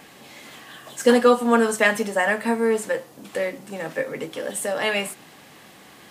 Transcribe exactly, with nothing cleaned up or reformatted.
It's gonna go from one of those fancy designer covers, but they're, you know, a bit ridiculous. So anyways,